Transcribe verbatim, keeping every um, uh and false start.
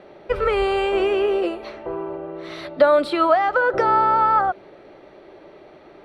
Me, don't you ever go.